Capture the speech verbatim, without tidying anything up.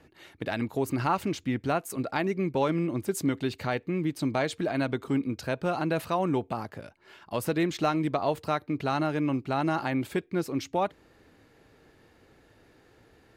Mit einem großen Hafenspielplatz und einigen Bäumen und Sitzmöglichkeiten, wie zum Beispiel einer begrünten Treppe an der Frauenlob-Barke. Außerdem schlagen die beauftragten Planerinnen und Planer einen Fitness- und Sport